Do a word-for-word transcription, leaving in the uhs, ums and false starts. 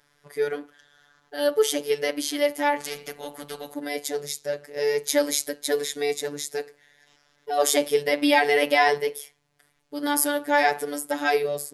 okuyorum. Ee, bu şekilde bir şeyleri tercih ettik, okuduk, okumaya çalıştık, e, çalıştık, çalışmaya çalıştık. Ve o şekilde bir yerlere geldik. Bundan sonraki hayatımız daha iyi olsun.